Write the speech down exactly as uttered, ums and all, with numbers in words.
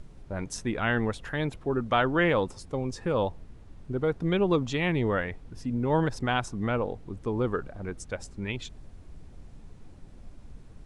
Thence the iron was transported by rail to Stones Hill, and about the middle of January, this enormous mass of metal was delivered at its destination.